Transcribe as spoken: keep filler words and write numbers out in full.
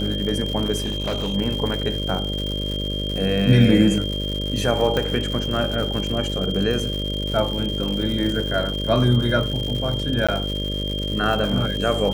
de vez em quando ver se ele tá dormindo, como é que ele tá. É... Beleza. E já volto aqui pra gente continuar, continuar a história, beleza? Tá bom então, beleza, cara. Valeu, obrigado por compartilhar. Nada, mano. Já volto.